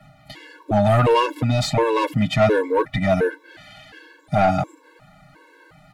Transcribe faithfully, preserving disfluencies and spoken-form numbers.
We'll learn a lot from this, learn a lot from each other, and work together. Uh,